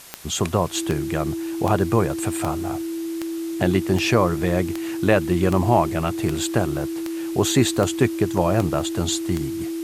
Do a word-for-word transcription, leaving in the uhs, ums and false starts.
soldatstugan och hade börjat förfalla. En liten körväg ledde genom hagarna till stället och sista stycket var endast en stig.